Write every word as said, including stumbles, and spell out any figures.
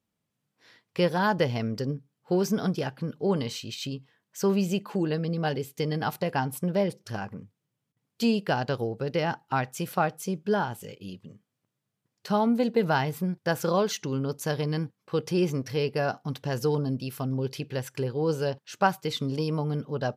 Gerade Hemden, Hosen und Jacken ohne Shishi, so wie sie coole Minimalistinnen auf der ganzen Welt tragen. Die Garderobe der artsy-fartsy Blase eben. Tom will beweisen, dass Rollstuhlnutzerinnen, Prothesenträger und Personen, die von multipler Sklerose, spastischen Lähmungen oder